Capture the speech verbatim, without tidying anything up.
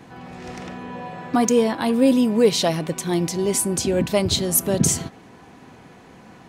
My dear, I really wish I had the time to listen to your adventures, but